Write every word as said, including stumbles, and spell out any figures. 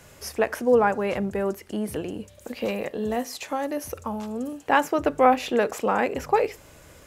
It's flexible, lightweight, and builds easily. Okay, let's try this on. That's what the brush looks like. It's quite